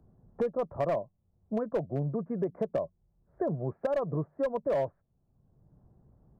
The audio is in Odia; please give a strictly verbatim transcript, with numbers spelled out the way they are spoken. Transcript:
ପ୍ରତ୍ୟେକ ଥର ମୁଁ ଏକ ଗୁଣ୍ଡୁଚି ଦେଖେ ତ ସେ ମୂଷାର ଦୃଶ୍ୟ ମୋତେ